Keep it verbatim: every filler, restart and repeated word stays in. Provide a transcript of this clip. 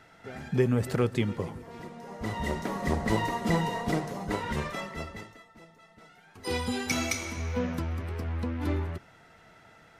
de nuestro tiempo.